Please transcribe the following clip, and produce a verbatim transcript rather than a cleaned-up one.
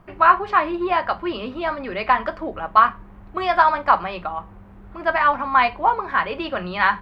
ว่าผู้ชายที่เหี้ยกับผู้หญิงที่เหี้ยมันอยู่ด้วยกันก็ถูกแล้วปะมึงจะเอามันกลับมาอีกเหรอมึงจะไปเอาทำไมกูว่ามึงหาได้ดีกว่านี้นะ